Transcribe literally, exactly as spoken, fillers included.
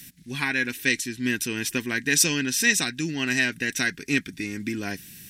how that affects his mental and stuff like that. So in a sense, I do want to have that type of empathy and be like,